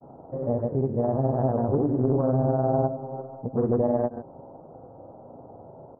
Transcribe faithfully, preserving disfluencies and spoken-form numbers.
إذا هزوا